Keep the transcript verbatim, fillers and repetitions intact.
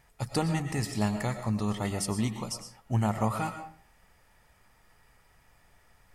Actualmente es blanca con dos rayas oblicuas, una roja